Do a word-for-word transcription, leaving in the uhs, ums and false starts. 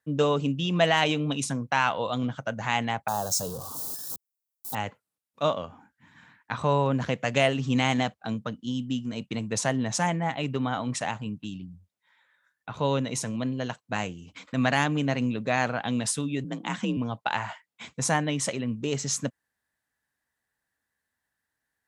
do hindi malayong may isang tao ang nakatadhana para sa'yo. At oo, ako nakitagal hinanap ang pag-ibig na ipinagdasal na sana ay dumaong sa aking piling. Ako na isang manlalakbay na marami na ring lugar ang nasuyod ng aking mga paa na sana'y sa ilang beses na